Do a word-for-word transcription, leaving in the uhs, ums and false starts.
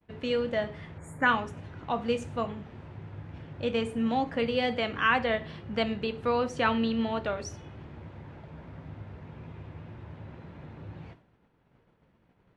feel the sounds of this phone. It is more clear than other than before Xiaomi models.